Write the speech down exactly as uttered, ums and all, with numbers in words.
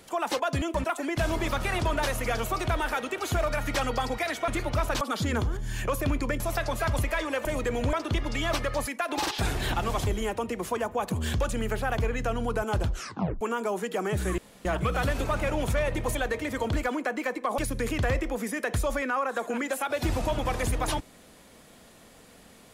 Escola afobado e não encontrar comida no biva. Querem bondar esse gajo, só que tá amarrado. Tipo esferográfica no banco. Querem spam tipo calça de na China. Eu sei muito bem que só sai com saco. Se cai eu levei o demo. Quanto tipo de dinheiro depositado. A nova chelinha tão tipo folha quatro. Pode me invejar, acredita, não muda nada. Punanga ouvi que amanhã é feriado. Meu talento qualquer um vê. Tipo Sila Declive complica muita dica. Tipo a isso te irrita. É tipo visita que só vem na hora da comida. Sabe tipo como participação.